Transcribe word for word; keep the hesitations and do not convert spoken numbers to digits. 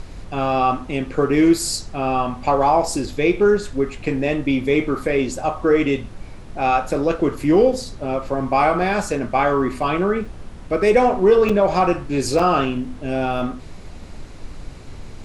um, and produce um, pyrolysis vapors, which can then be vapor phased, upgraded uh, to liquid fuels uh, from biomass in a biorefinery. But they don't really know how to design um,